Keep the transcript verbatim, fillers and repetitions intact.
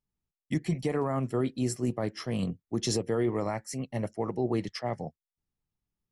You could get around very easily by train, which is a very relaxing and affordable way to travel.